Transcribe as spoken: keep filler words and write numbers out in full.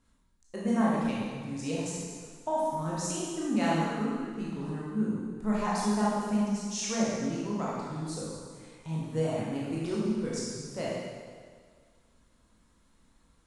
Then I became enthusiastic. Often I've seen them gather a group of people in a room, perhaps without the faintest shred of legal right to do so, and there make the guilty person pathetic.